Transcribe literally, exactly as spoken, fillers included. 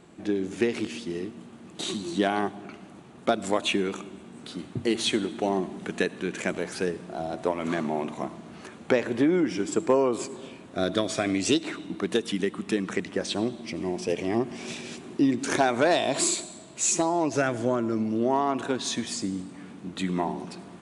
De vérifier qu'il n'y a pas de voiture qui est sur le point peut-être de traverser euh, dans le même endroit. Perdu, je suppose, euh, dans sa musique, ou peut-être il écoutait une prédication, je n'en sais rien. Il traverse sans avoir le moindre souci du monde.